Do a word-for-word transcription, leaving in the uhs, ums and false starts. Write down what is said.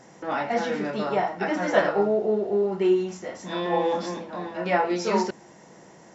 No, I can't S G fifty, remember. Yeah, because these are the old, old, old days that Singapore was, you know, mm, mm, mm, yeah, we so, used to